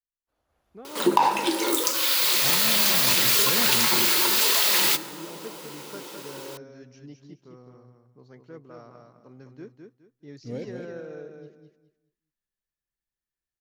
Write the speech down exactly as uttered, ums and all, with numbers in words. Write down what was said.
Non, non. Ah, en fait, il est coach de- d'une équipe euh, dans un club là, dans le neuf deux. Et aussi, Ouais. euh, il, il